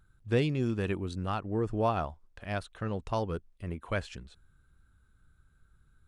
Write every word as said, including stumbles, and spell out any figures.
They knew that it was not worthwhile to ask Colonel Talbot any questions.